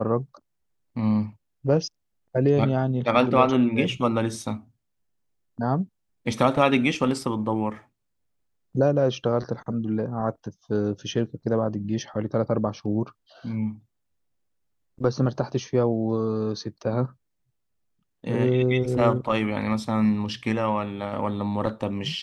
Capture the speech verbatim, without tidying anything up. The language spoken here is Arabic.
اتخرج. امم. بس حاليا يعني الحمد اشتغلت لله بعد شغال. الجيش ولا لسه؟ نعم. اشتغلت بعد الجيش ولا لسه بتدور؟ لا لا اشتغلت الحمد لله، قعدت في في شركة كده بعد الجيش حوالي ثلاثة أربعة شهور. امم. بس ما ارتحتش فيها وسبتها. ايه إيه السبب أه، طيب؟ يعني مثلا مشكلة ولا ولا المرتب مش